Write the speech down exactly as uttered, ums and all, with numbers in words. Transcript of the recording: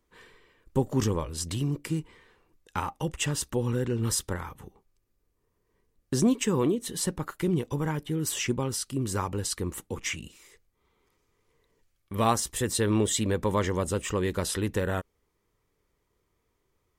Pokuřoval z dýmky a občas pohlédl na zprávu. Z ničeho nic se pak ke mně obrátil s šibalským zábleskem v očích. Vás přece musíme považovat za člověka z litera.